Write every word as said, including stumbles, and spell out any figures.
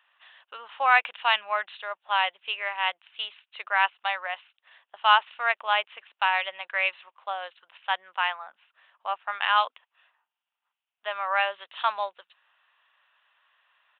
But before I could find words to reply, the figure had ceased to grasp my wrist. The phosphoric lights expired, and the graves were closed with a sudden violence, while from out them arose a tumult of